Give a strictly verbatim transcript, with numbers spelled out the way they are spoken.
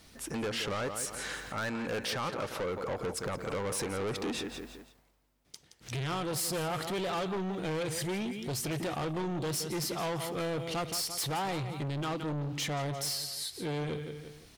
in der Schweiz einen äh, Charterfolg auch jetzt gehabt mit eurer Single, richtig? Genau, das äh, aktuelle Album äh, Three, das dritte Album, das ist auf äh, Platz zwei in den Albumcharts äh,